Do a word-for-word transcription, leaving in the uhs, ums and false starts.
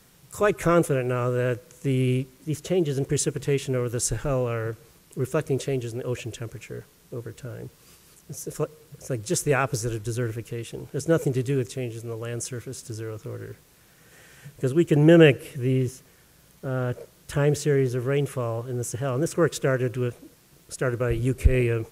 quite confident now that the, these changes in precipitation over the Sahel are reflecting changes in the ocean temperature over time. It's, it's like just the opposite of desertification. It has nothing to do with changes in the land surface to zeroth order. Because we can mimic these uh, time series of rainfall in the Sahel. And this work started with started by a U K uh,